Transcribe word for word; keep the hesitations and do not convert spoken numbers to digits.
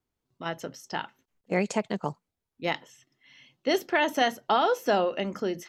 Lots of stuff. Very technical. Yes. This process also includes